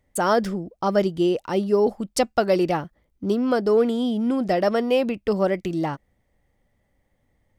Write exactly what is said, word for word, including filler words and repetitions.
ಸಾಧು ಅವರಿಗೆ ಅಯ್ಯೋ ಹುಚ್ಚಪ್ಪಗಳಿರಾ, ನಿಮ್ಮ ದೋಣಿ ಇನ್ನೂ ದಡವನ್ನೇ ಬಿಟ್ಟು ಹೊರಟಿಲ್ಲ